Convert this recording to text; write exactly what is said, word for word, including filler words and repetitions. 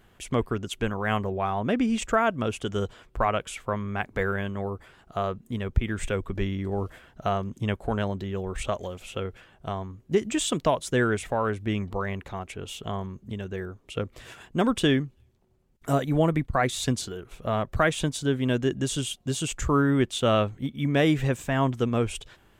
smoker that's been around a while. Maybe he's tried most of the products from Mac Baren or, uh, you know, Peter Stokkebye or, um, you know, Cornell and Diehl or Sutliff. So um, it, just some thoughts there as far as being brand conscious, um, you know, there. So number two, Uh, you want to be price sensitive. Uh, price sensitive, you know, th- this is this is true. It's uh, you may have found the most